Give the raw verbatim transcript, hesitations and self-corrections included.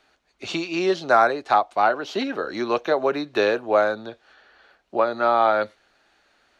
he he is not a top five receiver. You look at what he did when when uh,